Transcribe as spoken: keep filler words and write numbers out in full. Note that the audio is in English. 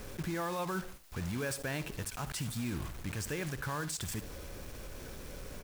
P R lover? With U S Bank, it's up to you because they have the cards to fit